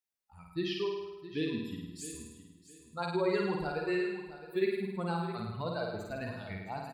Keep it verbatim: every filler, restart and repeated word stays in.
ارتش رو به روکی می‌رسوند. مگوایر معتقده فکر می‌کنم آنها در گفتن حقیقت